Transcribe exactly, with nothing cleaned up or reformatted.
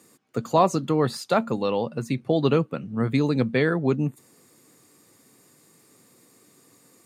The closet door stuck a little as he pulled it open, revealing a bare wooden